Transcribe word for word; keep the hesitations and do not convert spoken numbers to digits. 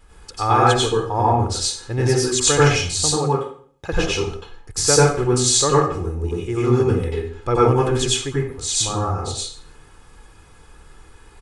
His eyes were ominous, and his expression somewhat petulant, except when startlingly illuminated by one of his frequent smiles.